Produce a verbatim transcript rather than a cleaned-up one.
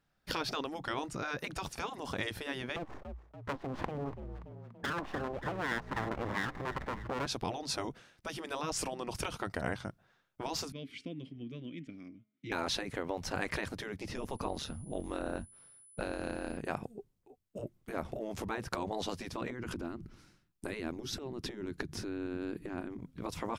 Ik ga snel naar Moeke, want uh, ik dacht wel nog even, ja je weet... Dat je misschien aanvulling aanlaten inderdaad, maar op Alonso, dat je hem in de laatste ronde nog terug kan krijgen. Was het wel verstandig om hem dan al in te halen? Ja, zeker, want hij kreeg natuurlijk niet heel veel kansen om, uh, uh, ja, om, ja, om hem voorbij te komen, anders had hij het wel eerder gedaan. Nee, hij moest wel natuurlijk. Het, uh, ja, wat verwacht